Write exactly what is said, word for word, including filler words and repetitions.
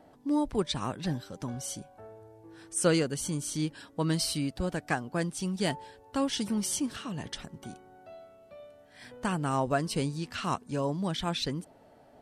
摸不着任何东西。所有的信息，我们许多的感官经验都是用信号来传递。大脑完全依靠由末梢神